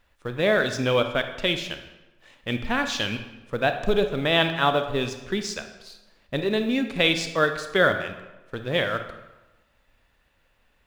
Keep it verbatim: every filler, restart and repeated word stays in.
For there is no affectation. In passion, for that putteth a man out of his precepts. And in a new case or experiment, for there